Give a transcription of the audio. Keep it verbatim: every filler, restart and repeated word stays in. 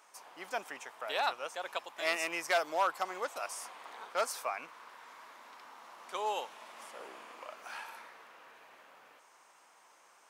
You've done free trick practice yeah, with us. Yeah, got a couple things. And, and he's got more coming with us. Yeah. That's fun. Cool. So, uh,